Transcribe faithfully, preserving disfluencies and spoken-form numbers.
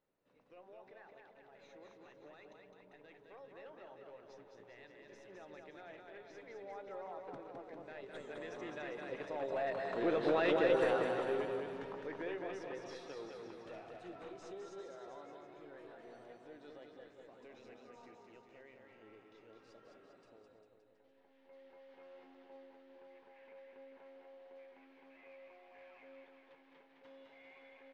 But I'm walking out, like, in my shorts, my blanket, and like, bro, they don't know I'm going to sleep sedan. They just see me, I'm like, good night. They just see me wander off into the fucking night, like the misty night, like it's all wet, with a blanket. Like, they must have been so freaked out. Dude, they seriously are on me right now, dude. Like, they're just like, they're just like, dude, you'll carry her, you're gonna kill somebody.